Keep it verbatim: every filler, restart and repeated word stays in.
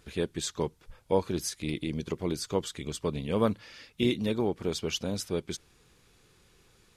arhiepiskop Ohridski i mitropolit Skopski gospodin Jovan i njegovo preosveštenstvo episkop